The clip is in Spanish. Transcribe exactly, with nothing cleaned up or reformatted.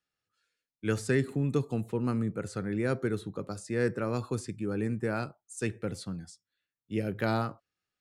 Los seis juntos conforman mi personalidad, pero su capacidad de trabajo es equivalente a seis personas. Y acá